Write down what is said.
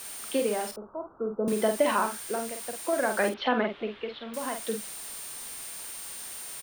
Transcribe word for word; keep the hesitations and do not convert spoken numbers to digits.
Kirjas on kohtuda, mida teha, langetab korrakaitseametnik, kes on vahetult